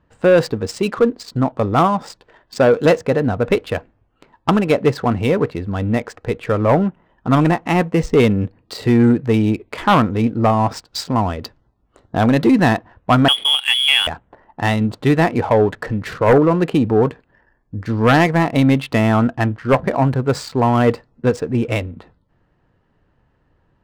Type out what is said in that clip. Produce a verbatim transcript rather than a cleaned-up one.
first of a sequence, not the last. So let's get another picture. I'm going to get this one here, which is my next picture along, and I'm going to add this in to the currently last slide. Now I'm going to do that by making yeah, and do that you hold Control on the keyboard, drag that image down and drop it onto the slide that's at the end.